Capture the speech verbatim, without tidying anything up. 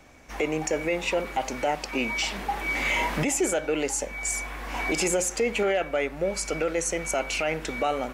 an intervention at that age. This is adolescence. It is a stage whereby most adolescents are trying to balance